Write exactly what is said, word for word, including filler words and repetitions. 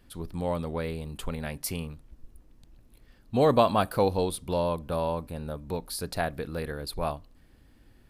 with more on the way in twenty nineteen. More about my co-host, Blog Dog, and the books a tad bit later as well.